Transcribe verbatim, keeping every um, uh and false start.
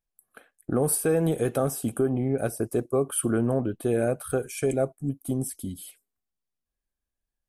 L'enseigne est ainsi connue à cette époque sous le nom de théâtre Chelapoutinsky.